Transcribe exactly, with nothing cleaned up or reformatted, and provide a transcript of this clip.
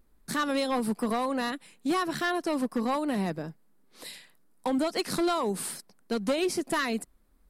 Gaan we weer over corona? Ja, we gaan het over corona hebben. Omdat ik geloof dat deze tijd